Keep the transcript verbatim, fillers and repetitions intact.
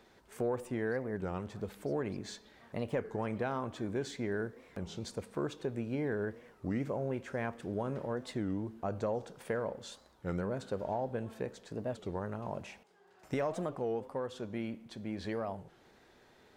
Fourth year, we were down into the forties, and it kept going down to this year. And since the first of the year, we've only trapped one or two adult ferals, and the rest have all been fixed to the best of our knowledge. The ultimate goal, of course, would be to be zero.